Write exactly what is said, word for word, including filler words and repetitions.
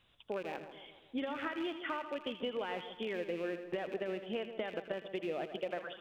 for them. You know, how do you top what they did last year? They were that, that was hands down the best video I think I've ever